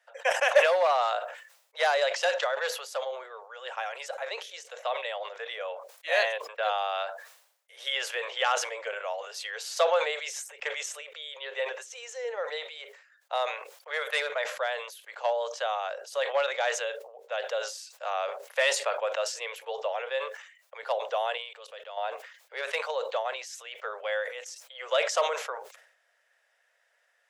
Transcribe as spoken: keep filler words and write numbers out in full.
I know, uh, yeah, like Seth Jarvis was someone we were really high on. He's, I think he's the thumbnail in the video. Yeah. And, uh, he has been, he hasn't been good at all this year. Someone maybe could be sleepy near the end of the season, or maybe, um, we have a thing with my friends. We call it, uh, so like one of the guys that, that does, uh, Fantasy Puck with us, his name is Will Donovan, and we call him Donnie. He goes by Don. We have a thing called a Donnie sleeper, where it's, you like someone for